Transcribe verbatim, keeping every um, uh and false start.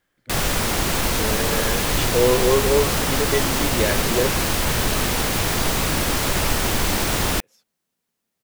Ee, o, o, o yine belli değil yani.